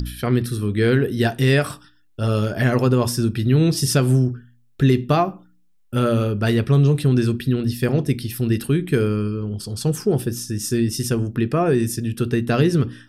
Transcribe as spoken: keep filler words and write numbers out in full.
Fermez tous vos gueules. Il y a R, euh, elle a le droit d'avoir ses opinions. Si ça vous plaît pas, euh, bah il y a plein de gens qui ont des opinions différentes et qui font des trucs, euh, on, on s'en fout en fait. C'est, c'est, si ça vous plaît pas, et c'est du totalitarisme,